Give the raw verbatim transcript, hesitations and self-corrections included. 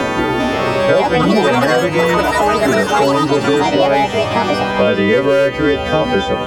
Helping you navigate through the storms of this life by the ever-accurate compass of